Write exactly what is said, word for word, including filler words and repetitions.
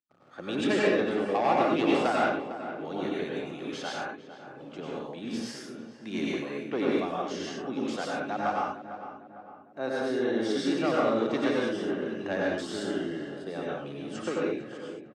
很明确的就是，华德友善，我也对你友善，我们就彼此列为对方是不友善的单吧。但是实际上呢，这件事应该不是这样的明确。